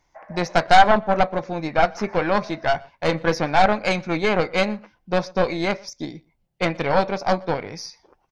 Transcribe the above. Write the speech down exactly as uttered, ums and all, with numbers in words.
destacaban por la profundidad psicológica e impresionaron e influyeron en Dostoyevsky, entre otros autores.